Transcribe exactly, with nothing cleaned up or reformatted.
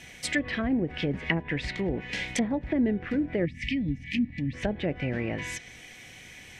extra time with kids after school to help them improve their skills in core subject areas.